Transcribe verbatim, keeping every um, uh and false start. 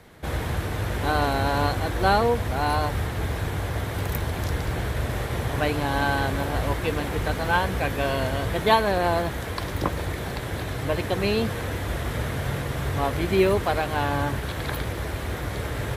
uh, adlaw uh, may nga okay man kita tanan kag uh, kadya uh, balik kami mga video para nga